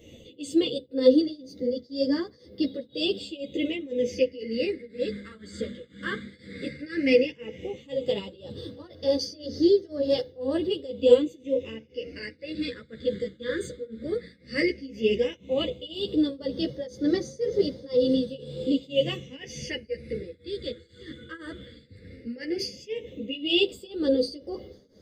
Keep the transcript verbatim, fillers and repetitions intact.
इसमें इतना ही लिखिएगा कि प्रत्येक क्षेत्र में मनुष्य के लिए विवेक आवश्यक है। अब इतना मैंने आपको हल करा दिया। और ऐसे ही जो है और भी गद्यांश जो आपके आते हैं अपठित गद्यांश, उनको हल कीजिएगा और एक नंबर के प्रश्न में सिर्फ इतना ही लिखिएगा हर सब्जेक्ट में, ठीक है। आप मनुष्य विवेक से मनुष्य को